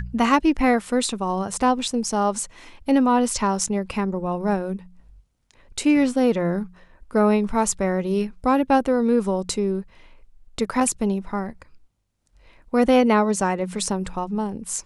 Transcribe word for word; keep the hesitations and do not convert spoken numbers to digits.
The happy pair first of all established themselves in a modest house near Camberwell Road. Two years later, growing prosperity brought about the removal to De Crespigny Park, where they had now resided for some twelve months.